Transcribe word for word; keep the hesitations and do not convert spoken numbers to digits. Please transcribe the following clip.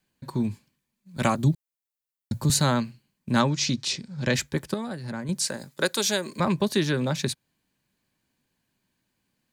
takú radu, ako sa naučiť rešpektovať hranice. Pretože mám pocit, že v našej